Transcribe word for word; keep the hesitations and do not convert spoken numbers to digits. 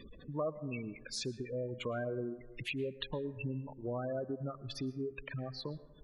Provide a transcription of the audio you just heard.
"Love me," said the Earl dryly. "If you had told him why I did not receive you at the castle,